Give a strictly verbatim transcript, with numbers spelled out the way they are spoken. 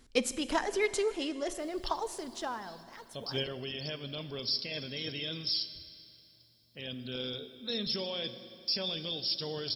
It's because you're too heedless and impulsive, child. That's Up why. There we have a number of Scandinavians, and uh, they enjoy telling little stories